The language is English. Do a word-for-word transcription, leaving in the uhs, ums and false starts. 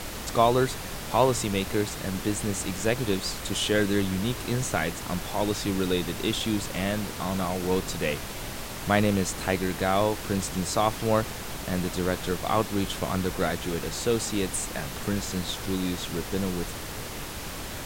scholars, policymakers, and business executives to share their unique insights on policy-related issues and on our world today. My name is Tiger Gao, Princeton sophomore, and the Director of Outreach for Undergraduate Associates at Princeton's Julius Rabinowitz